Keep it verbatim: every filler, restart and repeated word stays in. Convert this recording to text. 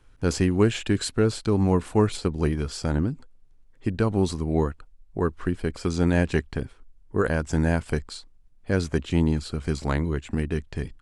As he wished to express still more forcibly this sentiment, he doubles the word, or prefixes an adjective, or adds an affix, as the genius of his language may dictate.